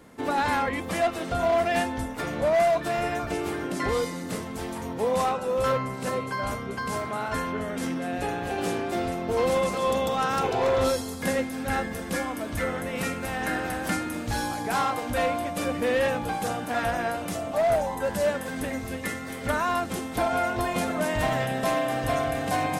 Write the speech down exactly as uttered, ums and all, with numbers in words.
How you feel this morning? Oh, man, wouldn't, oh, I wouldn't say nothing for my journey now. Oh, no, I wouldn't take nothing for my journey now. I gotta make it to heaven somehow. Oh, the devil tempts me, tries to turn me around.